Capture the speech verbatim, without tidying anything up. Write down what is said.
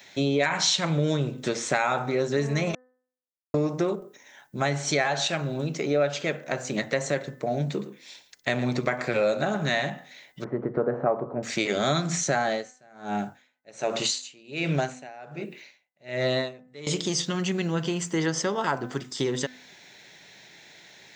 E acha muito, sabe? Às vezes nem é tudo, mas se acha muito. E eu acho que, é, assim, até certo ponto é muito bacana, né? Você ter toda essa autoconfiança, essa, essa autoestima, sabe? É, desde que isso não diminua quem esteja ao seu lado, porque eu já